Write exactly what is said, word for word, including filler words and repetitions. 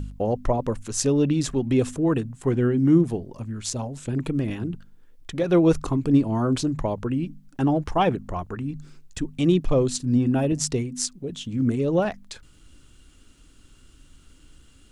All proper facilities will be afforded for the removal of yourself and command, together with company arms and property, and all private property, to any post in the United States which you may elect.